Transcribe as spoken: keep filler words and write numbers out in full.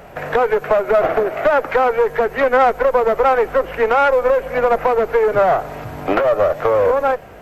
Kaže, pa zar se sad kaže kad J N A treba da brani srpski narod, rešili da napadate J N A? Da, da, to je... Onaj